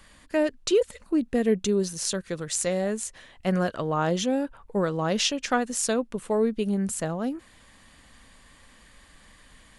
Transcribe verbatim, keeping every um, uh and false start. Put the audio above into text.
Uh, do you think we'd better do as the circular says and let Elijah or Elisha try the soap before we begin selling?